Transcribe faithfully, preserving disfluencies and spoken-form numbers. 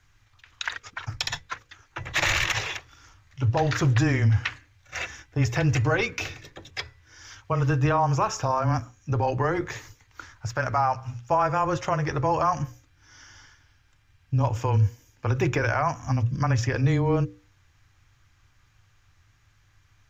The bolt of doom. These tend to break. When I did the arms last time, the bolt broke. I spent about five hours trying to get the bolt out. Not fun, but I did get it out and I've managed to get a new one.